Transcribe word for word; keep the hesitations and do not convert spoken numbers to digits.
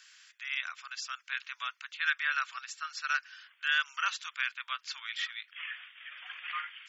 د افغانستان په ارتباط په تېره بیا له افغانستان سره د مرستو په ارتباط څه ویل شوي؟